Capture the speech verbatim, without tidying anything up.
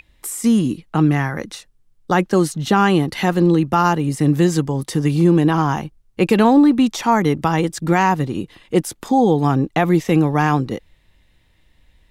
see a marriage. Like those giant heavenly bodies invisible to the human eye, it can only be charted by its gravity, its pull on everything around it.